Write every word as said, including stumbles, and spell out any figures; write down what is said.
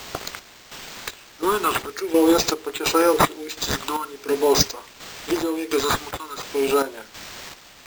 Młynarz wyczuwał jeszcze pocieszający uścisk dłoni proboszcza. Widział jego zasmucone spojrzenie.